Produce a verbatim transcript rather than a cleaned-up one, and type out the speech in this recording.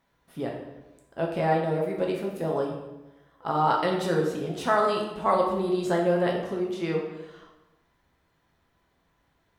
Yeah. Okay, I know everybody from Philly uh, and Jersey. And Charlie Parlapanides, I know that includes you.